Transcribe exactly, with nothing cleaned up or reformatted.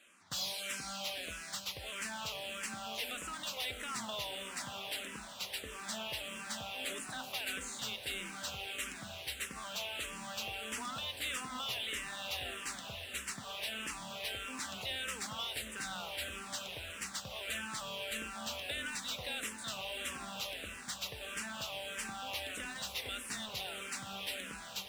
Emerson Waikambo, Mustafa Rashidi, Mohamed Omali, Jeru Master, Benadi Castro, Charles Masenga.